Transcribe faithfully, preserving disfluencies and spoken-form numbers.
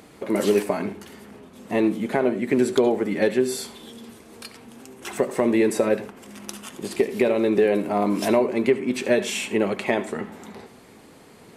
come out really fine. And you kind of you can just go over the edges fr from the inside. Just get get on in there and um, and and give each edge, you know, a chamfer.